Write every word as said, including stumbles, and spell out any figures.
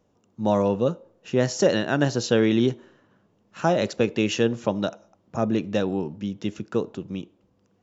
moreover she has set an unnecessarily high expectation from the public that would be difficult to meet